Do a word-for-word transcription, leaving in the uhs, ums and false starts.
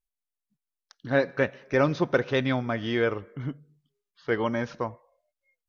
Que, que era un super genio MacGyver, según esto.